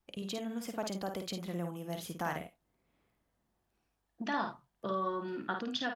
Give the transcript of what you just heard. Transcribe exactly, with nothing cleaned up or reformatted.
Igienă nu se face în toate centrele universitare. Da, atunci